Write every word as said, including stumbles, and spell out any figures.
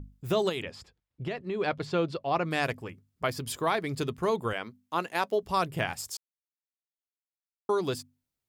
The latest. Get new episodes automatically by subscribing to the program on Apple Podcasts. For list-